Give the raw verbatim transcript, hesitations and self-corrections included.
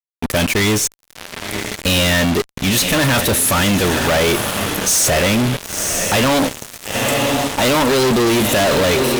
countries, and you just kind of have to find the right setting. I don't, I don't really believe that, like,